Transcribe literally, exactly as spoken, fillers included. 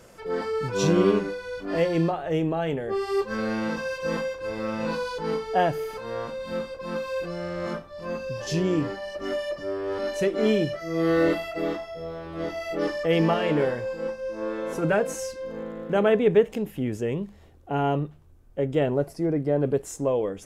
G, A, A minor, F, G, to E, A minor. So that's, that might be a bit confusing. Um, again, let's do it again a bit slower.